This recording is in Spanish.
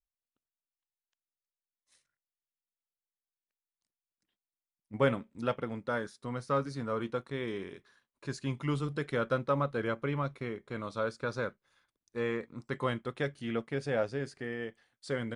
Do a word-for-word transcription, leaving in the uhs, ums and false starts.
Bueno, la pregunta es, tú me estabas diciendo ahorita que, que es que incluso te queda tanta materia prima que, que no sabes qué hacer. Eh, te cuento que aquí lo que se hace es que se venden